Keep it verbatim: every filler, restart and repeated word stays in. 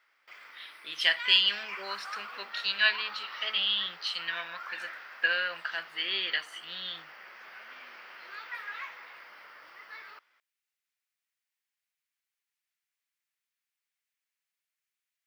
E já tem um gosto um pouquinho ali diferente, não é uma coisa tão caseira assim.